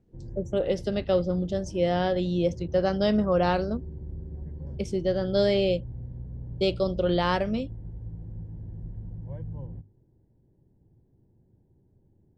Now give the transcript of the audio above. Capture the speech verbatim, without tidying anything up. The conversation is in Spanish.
Esto, esto me causa mucha ansiedad y estoy tratando de mejorarlo. Estoy tratando de, de controlarme.